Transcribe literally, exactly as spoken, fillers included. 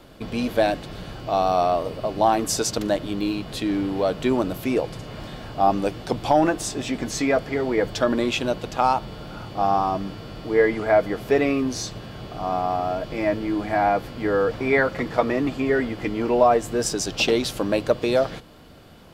B-vent uh, a line system that you need to uh, do in the field. Um, the components, as you can see up here, we have termination at the top, um, where you have your fittings, uh, and you have your air can come in here. You can utilize this as a chase for makeup air.